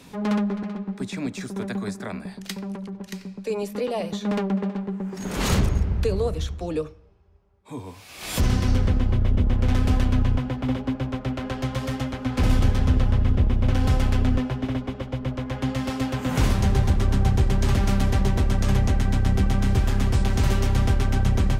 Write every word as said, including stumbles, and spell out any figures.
Почему чувство такое странное? Ты не стреляешь. Ты ловишь пулю. О.